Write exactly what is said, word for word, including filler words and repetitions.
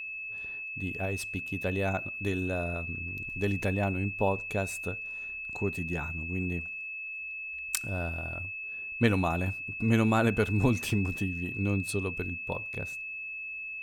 di iSpeak Italiano, del, dell'italiano in podcast quotidiano, quindi uh, meno male, meno male per molti motivi, non solo per il podcast.